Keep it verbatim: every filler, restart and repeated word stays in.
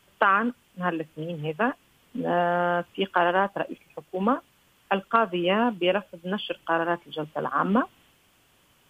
طعن نهار الاثنين هذا في قرارات رئيس الحكومة القاضية برفض نشر قرارات الجلسة العامة